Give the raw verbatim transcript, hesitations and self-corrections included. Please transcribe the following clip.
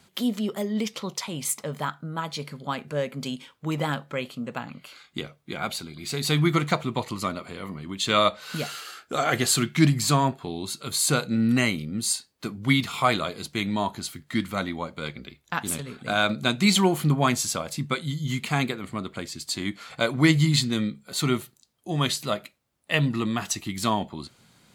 give you a little taste of that magic of white Burgundy without breaking the bank. Yeah, yeah, absolutely. So so we've got a couple of bottles lined up here, haven't we, which are, yeah. I guess, sort of good examples of certain names that we'd highlight as being markers for good value white Burgundy. Absolutely. You know? um, now, these are all from the Wine Society, but you, you can get them from other places too. Uh, we're using them sort of almost like emblematic examples.